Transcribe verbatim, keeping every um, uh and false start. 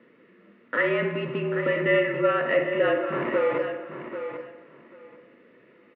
I am beating Minerva at Classical.